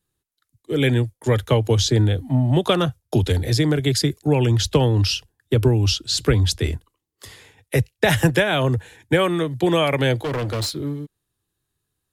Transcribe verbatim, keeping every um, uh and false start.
Leningrad Cowboys sinne mukana, kuten esimerkiksi Rolling Stones ja Bruce Springsteen. Että tämä on, ne on puna-armeijan koron kanssa